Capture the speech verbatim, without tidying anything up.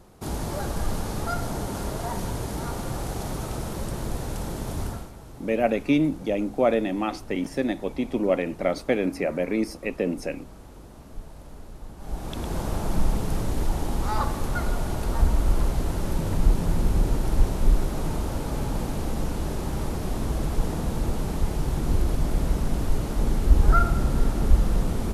Berarekin, Jainkoaren Emazte izeneko tituluaren transferentzia berriz eten zen.